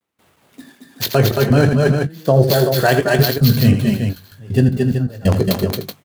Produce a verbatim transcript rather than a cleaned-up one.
Like, like, no, no, no, soul, soul, drag, drag, king, king. He didn't, didn't, didn't,